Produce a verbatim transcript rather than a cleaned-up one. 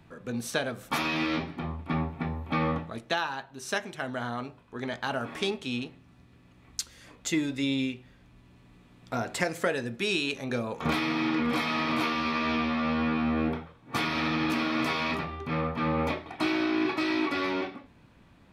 But instead of like that, the second time around, we're gonna add our pinky to the uh, tenth fret of the B and go.